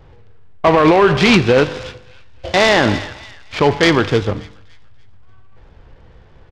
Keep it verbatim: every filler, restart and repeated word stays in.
of our Lord Jesus and show favoritism.